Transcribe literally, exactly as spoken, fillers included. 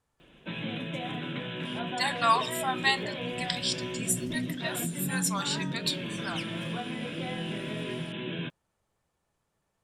Dennoch verwenden Gerichte diesen Begriff für solche Betrüger.